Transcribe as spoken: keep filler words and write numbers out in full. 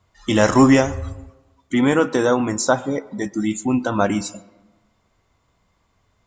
Y la rubia, primero te da un mensaje de tu difunta Marisa.